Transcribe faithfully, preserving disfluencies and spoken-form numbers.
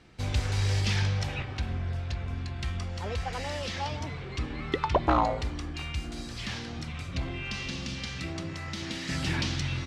Alit na kami, Keng.